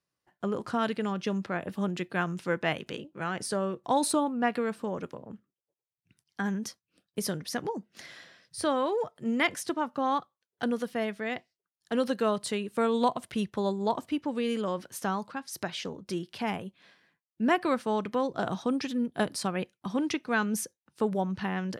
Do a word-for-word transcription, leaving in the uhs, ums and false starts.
a little cardigan or jumper out of one hundred gram for a baby, right? So also mega affordable. And it's one hundred percent wool. So next up, I've got another favourite, another go-to for a lot of people. A lot of people really love Stylecraft Special D K. Mega affordable at one hundred, uh, sorry, one hundred grams for one pound